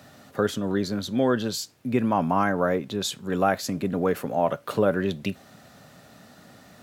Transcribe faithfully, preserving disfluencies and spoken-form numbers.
personal reasons, more just getting my mind right, just relaxing, getting away from all the clutter, just deep